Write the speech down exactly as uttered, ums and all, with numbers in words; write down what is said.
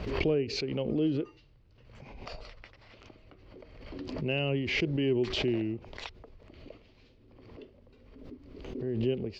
place so you don't lose it. Now you should be able to very gently